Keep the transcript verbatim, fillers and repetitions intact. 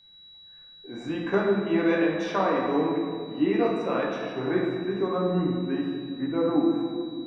Sie können Ihre Entscheidung jederzeit schriftlich oder mündlich widerrufen.